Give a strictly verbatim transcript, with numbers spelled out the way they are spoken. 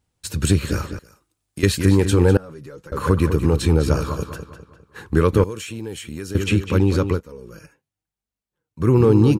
Z břicha. Jestli něco nenáviděl, tak chodit v noci na záchod. Bylo to horší než jezevčích paní Zapletalové. Bruno nikdy